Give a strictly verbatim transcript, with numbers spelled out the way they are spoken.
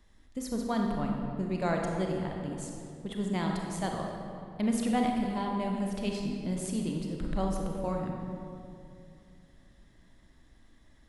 This was one point, with regard to Lydia at least, which was now to be settled, and Mister Bennet could have no hesitation in acceding to the proposal before him.